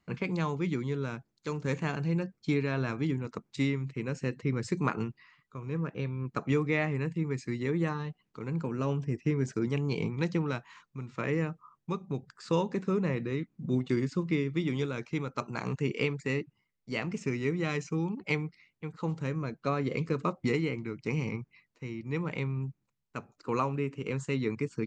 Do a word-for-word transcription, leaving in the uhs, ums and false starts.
nó khác nhau. Ví dụ như là trong thể thao anh thấy nó chia ra là ví dụ là tập gym thì nó sẽ thiên về sức mạnh, còn nếu mà em tập yoga thì nó thiên về sự dẻo dai, còn đánh cầu lông thì thiên về sự nhanh nhẹn. Nói chung là mình phải ờ, mất một số cái thứ này để bù trừ cái số kia. Ví dụ như là khi mà tập nặng thì em sẽ giảm cái sự dẻo dai xuống, em em không thể mà co giãn cơ bắp dễ dàng được chẳng hạn. Thì nếu mà em tập cầu lông đi thì em xây dựng cái sự